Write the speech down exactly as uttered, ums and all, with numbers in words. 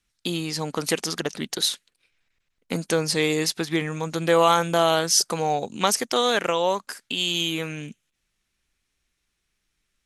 y son conciertos gratuitos. Entonces, pues vienen un montón de bandas, como más que todo de rock y, mm,